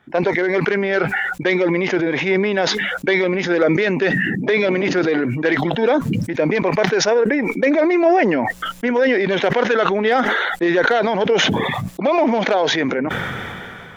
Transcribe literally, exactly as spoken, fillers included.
tanto que venga el Premier, venga el Ministro de Energía y Minas, venga el Ministro del Ambiente, venga el Ministro de, de Agricultura, y también por parte de Saber, venga el mismo dueño, mismo dueño, y nuestra parte de la comunidad, desde acá, ¿no? Nosotros, como hemos mostrado siempre, ¿no?